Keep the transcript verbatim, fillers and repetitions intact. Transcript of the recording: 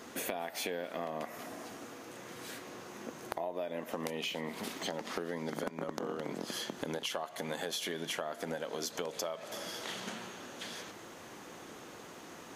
facts here. Uh, all that information, kind of proving the V I N number and, and the truck and the history of the truck and that it was built up